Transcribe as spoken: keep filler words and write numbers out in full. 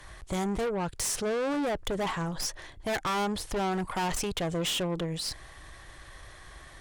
Then they walked slowly up to the house, their arms thrown across each other's shoulders.